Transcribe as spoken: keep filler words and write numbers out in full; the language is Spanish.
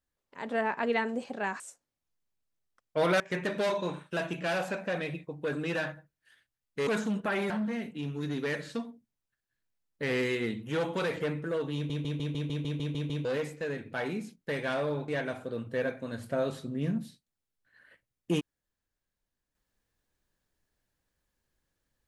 a, ra- a grandes rasgos. Hola, ¿qué te puedo platicar acerca de México? Pues mira, México es un país grande y muy diverso. Eh, yo, por ejemplo, vivo en el oeste del país, pegado a la frontera con Estados Unidos. Y